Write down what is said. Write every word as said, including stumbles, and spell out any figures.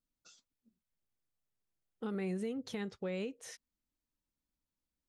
Amazing. Can't wait.